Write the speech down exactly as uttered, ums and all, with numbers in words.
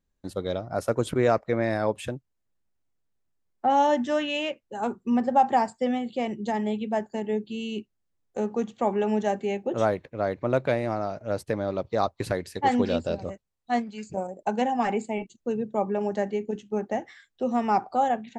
वगैरह ऐसा कुछ भी आपके में है ऑप्शन? अ, जो ये अ, मतलब आप रास्ते में क्या जानने की बात कर रहे हो कि अ, कुछ प्रॉब्लम हो जाती है कुछ। राइट राइट, मतलब कहीं आना रास्ते में, मतलब कि आपकी साइड से हाँ कुछ हो जी जाता है तो। सर। हाँ जी सर, अगर हमारी साइड से कोई भी प्रॉब्लम हो जाती है, कुछ भी होता है, तो हम आपका और आपकी